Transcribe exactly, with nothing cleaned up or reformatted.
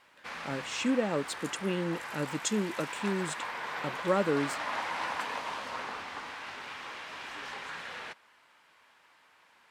uh, shootouts between uh, the two accused uh, brothers.